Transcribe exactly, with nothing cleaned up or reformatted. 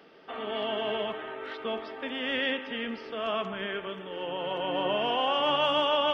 Что встретимся мы вновь.